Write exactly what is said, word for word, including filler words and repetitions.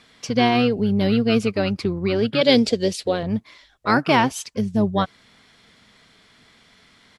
Today, we know you guys are going to really get into this one. Our guest is the one